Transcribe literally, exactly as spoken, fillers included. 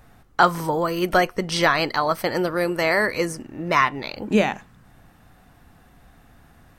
avoid, like, the giant elephant in the room there is maddening. Yeah.